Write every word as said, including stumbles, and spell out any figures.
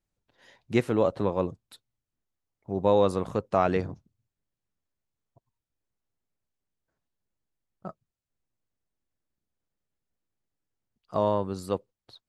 جه في الوقت الغلط وبوظ الخطة عليهم. اه بالظبط.